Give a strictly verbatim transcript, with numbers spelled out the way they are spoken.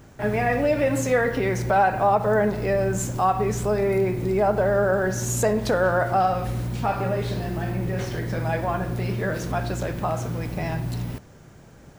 I mean, I live in Syracuse, but Auburn is obviously the other center of population in my new district, and I want to be here as much as I possibly can.